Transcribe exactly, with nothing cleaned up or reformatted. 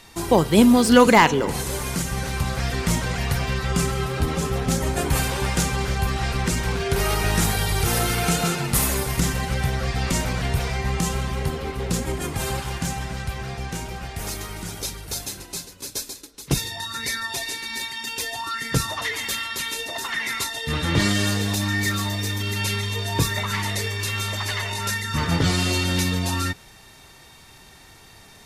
Podemos lograrlo.